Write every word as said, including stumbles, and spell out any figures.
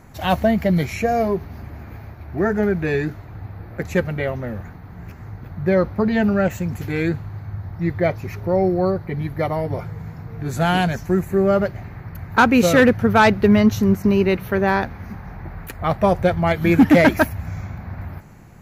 I think in the show, we're going to do a Chippendale mirror. They're pretty interesting to do. You've got your scroll work and you've got all the design and frou-frou of it. I'll be so, sure to provide dimensions needed for that. I thought that might be the case.